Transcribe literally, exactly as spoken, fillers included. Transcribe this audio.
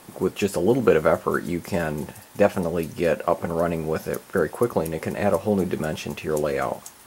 with just a little bit of effort, you can definitely get up and running with it very quickly, and it can add a whole new dimension to your layout.